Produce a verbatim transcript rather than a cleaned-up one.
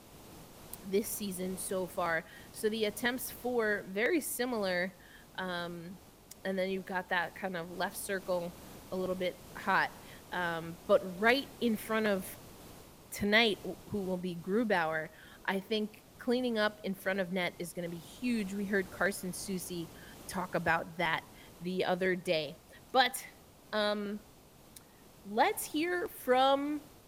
this season so far. So the attempts for very similar, um, and then you've got that kind of left circle a little bit hot. Um, but right in front of tonight, who will be Grubauer, I think cleaning up in front of net is going to be huge. We heard Carson Soucy talk about that the other day. But um, let's hear from